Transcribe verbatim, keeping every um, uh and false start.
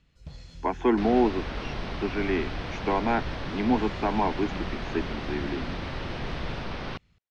Посоль Моузес сожалеет, что она не может сама выступить с этим заявлением.